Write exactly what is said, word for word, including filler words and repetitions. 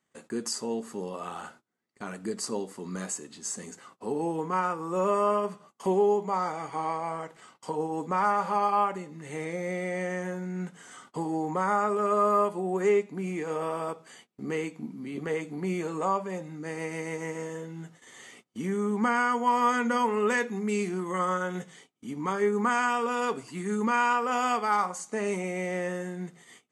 a good soulful, uh, kind of good soulful message. It sings, "Oh my love, hold my heart, hold my heart in hand. Oh my love, wake me up, make me, make me a loving man. You my one, don't let me run. You my, you my love, with you my love I'll stand.